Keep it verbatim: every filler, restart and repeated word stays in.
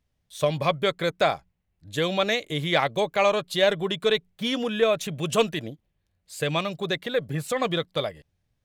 ସମ୍ଭାବ୍ୟ କ୍ରେତା, ଯେଉଁମାନେ ଏହି ଆଗକାଳର ଚେୟାରଗୁଡ଼ିକରେ କି ମୂଲ୍ୟ ଅଛି ବୁଝନ୍ତିନି, ସେମାନଙ୍କୁ ଦେଖିଲେ ଭୀଷଣ ବିରକ୍ତ ଲାଗେ।